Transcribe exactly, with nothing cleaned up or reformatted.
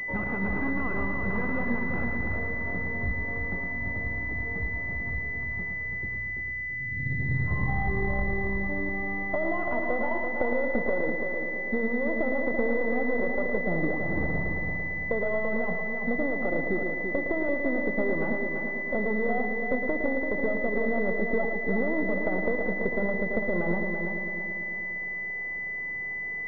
Nakamatan loro pencarian langkah. Hola a todas, todos y todos. Bienvenidos a una sesión más de reportes al día. Pero no, no se me corregir. Esto no es un episodio más. En realidad, esto es un especial sobre una noticia muy importante que escuchamos esta semana.